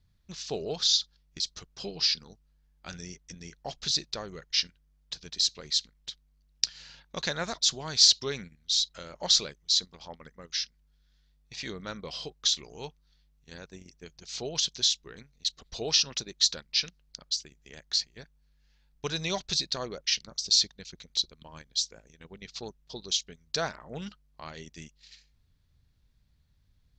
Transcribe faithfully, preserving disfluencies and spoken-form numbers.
Force is proportional and the in the opposite direction to the displacement. Okay, now that's why springs uh, oscillate with simple harmonic motion. If you remember Hooke's law, yeah, the, the, the force of the spring is proportional to the extension, that's the, the x here, but in the opposite direction, that's the significance of the minus there. You know, when you pull, pull the spring down, that is the